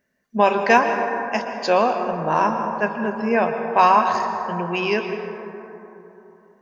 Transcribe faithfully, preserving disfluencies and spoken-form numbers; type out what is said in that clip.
Morgan eto yma ddefnyddio bach yn wir.